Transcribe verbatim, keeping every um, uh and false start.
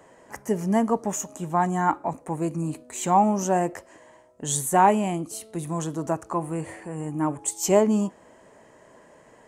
aktywnego poszukiwania odpowiednich książek, zajęć, być może dodatkowych nauczycieli.